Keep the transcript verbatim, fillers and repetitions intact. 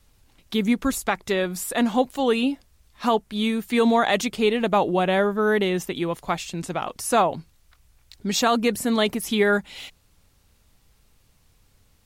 give you perspectives, and hopefully help you feel more educated about whatever it is that you have questions about. So, Michelle Gibson Lake is here.